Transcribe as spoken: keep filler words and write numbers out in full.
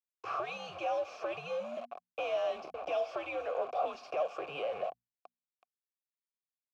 pre-Galfredian and Galfredian or post-Galfredian.